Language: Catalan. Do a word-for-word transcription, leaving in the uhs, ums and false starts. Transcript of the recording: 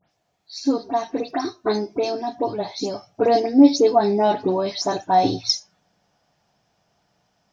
Sud-àfrica en té una població, però només viu al nord-oest del país.